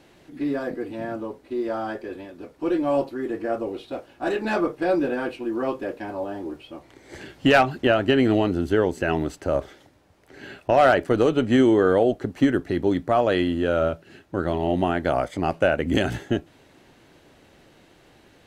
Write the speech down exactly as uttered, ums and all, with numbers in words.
P I could handle, P I could handle. Putting all three together was tough. I didn't have a pen that actually wrote that kind of language, so. Yeah, yeah, getting the ones and zeros down was tough. All right, for those of you who are old computer people, you probably uh, were going, oh my gosh, not that again.